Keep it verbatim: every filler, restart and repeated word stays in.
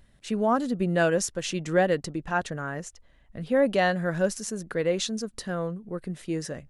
She wanted to be noticed, but she dreaded to be patronized, and here again her hostess's gradations of tone were confusing.